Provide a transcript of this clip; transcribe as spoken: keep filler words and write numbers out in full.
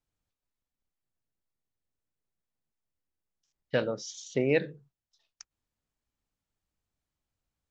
चलो शेर।